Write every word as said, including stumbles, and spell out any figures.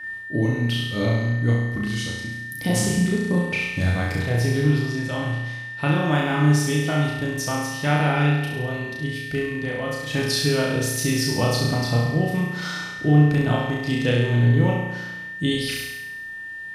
und ähm, ja, politisch aktiv. Herzlichen Glückwunsch. Ja, danke. Herzlichen Glückwunsch, das wusste ich jetzt auch nicht. Hallo, mein Name ist Vedran, ich bin zwanzig Jahre alt und ich bin der Ortsgeschäftsführer des C S U-Ortsverbands Pfaffenhofen und bin auch Mitglied der Jungen Union. Ich